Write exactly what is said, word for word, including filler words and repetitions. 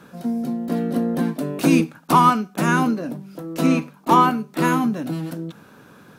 Keep on pounding, keep on pounding.